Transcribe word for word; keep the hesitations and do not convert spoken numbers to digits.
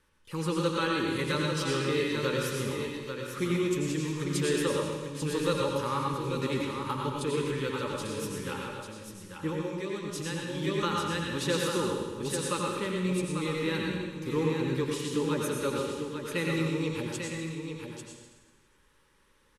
평소보다 빨리 해당 지역에 도달했으며 크이우 중심부 근처에서 평소보다 더 강한 공군들이 반복적으로 들렸다고 전했습니다. 이번 공격은 지난 이 일간 러시아 수도 모스크바 크렘린궁에 대한 드론 공격 시도가 있었다고 크렘린궁이 밝혔습니다.